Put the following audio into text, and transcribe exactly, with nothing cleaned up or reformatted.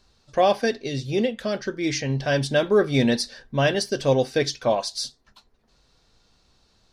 Profit is unit contribution times number of units minus the total fixed costs.